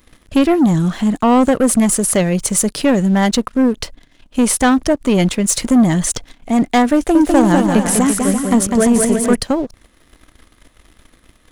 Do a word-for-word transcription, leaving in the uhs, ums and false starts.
Peter now had all that was necessary to secure the magic root. He stopped up the entrance to the nest, and everything fell out exactly as Blaze had foretold.